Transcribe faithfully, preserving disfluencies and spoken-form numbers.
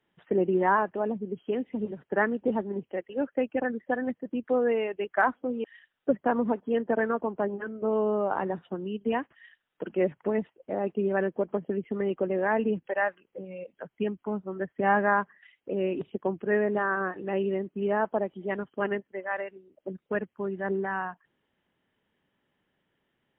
celeridad a todas las diligencias y los trámites administrativos que hay que realizar en este tipo de, de casos, y estamos aquí en terreno acompañando a la familia, porque después hay que llevar el cuerpo al servicio médico legal y esperar eh, los tiempos donde se haga eh, y se compruebe la, la identidad para que ya nos puedan entregar el, el cuerpo y dar la